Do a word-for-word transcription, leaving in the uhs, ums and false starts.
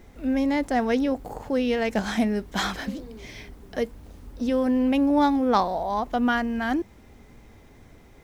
ไม่แน่ใจว่ายูคุยอะไรกับใครหรือเปล่าแบบเออยูไม่ง่วงหรอประมาณนั้น